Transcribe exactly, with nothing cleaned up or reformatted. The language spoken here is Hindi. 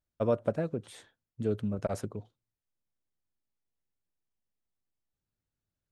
अब बहुत पता है कुछ जो तुम बता सको?